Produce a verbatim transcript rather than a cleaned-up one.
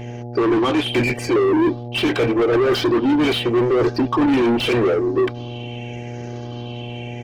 Tra le varie spedizioni cerca di guadagnarsi da vivere scrivendo articoli e insegnando.